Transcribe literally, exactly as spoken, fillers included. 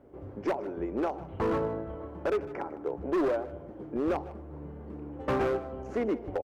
Jolly, no. Riccardo, due, no. Filippo.